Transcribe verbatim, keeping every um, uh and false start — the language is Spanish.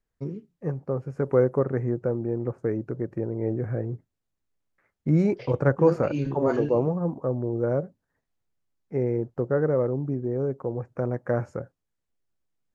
Y entonces se puede corregir también los feitos que tienen ellos ahí. Y otra No, cosa, como nos igual, vamos a, a mudar, eh, toca grabar un video de cómo está la casa.